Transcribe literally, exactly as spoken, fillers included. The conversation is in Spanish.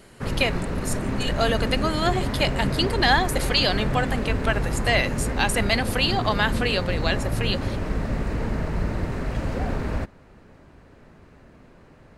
Es que o lo que tengo dudas es que aquí en Canadá hace frío, no importa en qué parte estés. Hace menos frío o más frío, pero igual hace frío.